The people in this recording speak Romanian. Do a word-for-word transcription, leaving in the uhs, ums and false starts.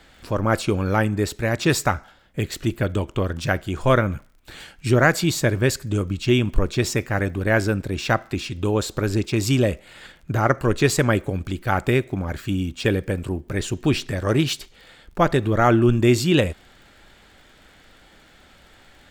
Formații online despre acesta, explică doctor Jackie Horan. Jurații servesc de obicei în procese care durează între șapte și douăsprezece zile, dar procese mai complicate, cum ar fi cele pentru presupuși teroriști, poate dura luni de zile.